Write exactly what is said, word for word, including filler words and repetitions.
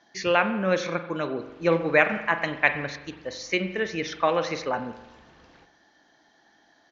L'islam no és reconegut i el govern ha tancat mesquites, centres i escoles islàmiques.